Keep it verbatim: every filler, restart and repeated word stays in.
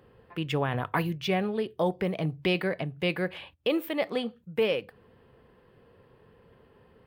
Joanna, are you generally open and bigger and bigger, infinitely big?